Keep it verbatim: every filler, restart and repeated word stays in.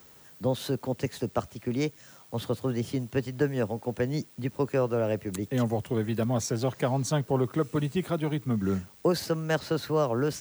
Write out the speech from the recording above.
Dans ce contexte particulier, on se retrouve d'ici une petite demi-heure en compagnie du procureur de la République. Et on vous retrouve évidemment à seize heures quarante-cinq pour le Club Politique Radio Rythme Bleu. Au sommaire ce soir, le